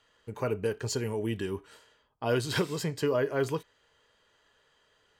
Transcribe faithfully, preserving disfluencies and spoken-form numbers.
quite a bit considering what we do. I was listening to, I, I was looking